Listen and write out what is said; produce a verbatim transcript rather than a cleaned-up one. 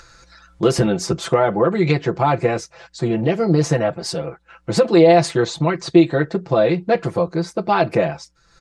Listen and subscribe wherever you get your podcasts so you never miss an episode. Or simply ask your smart speaker to play Metrofocus, the podcast.